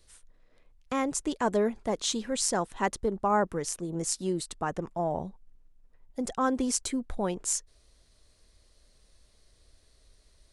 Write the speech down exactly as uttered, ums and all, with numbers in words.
and the other that she herself had been barbarously misused by them all. And on these two points